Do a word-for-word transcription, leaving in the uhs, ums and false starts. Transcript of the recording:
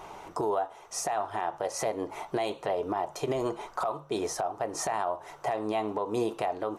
กว่า ยี่สิบห้าเปอร์เซ็นต์ ในไตรมาสที่หนึ่งของปีสองพันยี่สิบทั้งยังบ่มีการลง